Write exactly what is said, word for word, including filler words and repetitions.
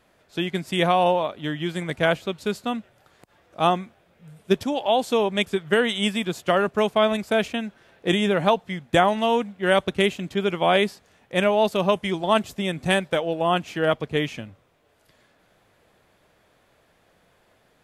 so you can see how you're using the cache subsystem. Um, the tool also makes it very easy to start a profiling session. It either helps you download your application to the device, and it will also help you launch the intent that will launch your application.